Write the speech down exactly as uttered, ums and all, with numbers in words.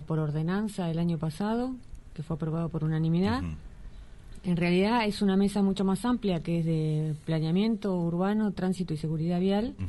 por ordenanza el año pasado, que fue aprobado por unanimidad. Uh-huh. En realidad es una mesa mucho más amplia, que es de planeamiento urbano, tránsito y seguridad vial, uh-huh.